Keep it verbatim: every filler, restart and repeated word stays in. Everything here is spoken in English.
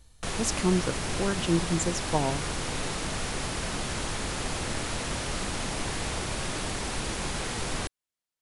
This comes of poor Jenkins's fall.